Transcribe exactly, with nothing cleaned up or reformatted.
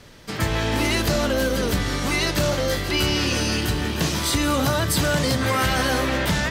We're gonna, we're gonna be two hearts running wild.